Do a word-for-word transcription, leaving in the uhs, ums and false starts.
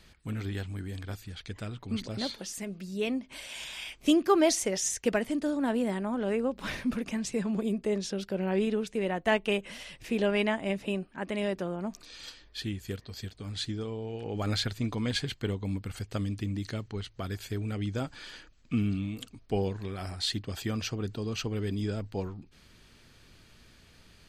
Buenos días, muy bien, gracias. ¿Qué tal? ¿Cómo estás? Bueno, pues bien. Cinco meses, que parecen toda una vida, ¿no? Lo digo porque han sido muy intensos. Coronavirus, ciberataque, Filomena, en fin, ha tenido de todo, ¿no? Sí, cierto, cierto. Han sido, o van a ser cinco meses, pero como perfectamente indica, pues parece una vida mmm, por la situación, sobre todo sobrevenida por